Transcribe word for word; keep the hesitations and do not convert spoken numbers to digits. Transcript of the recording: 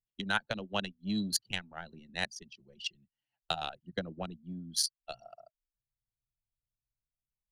you're not going to want to use Cam Riley in that situation. Uh, you're going to want to use uh,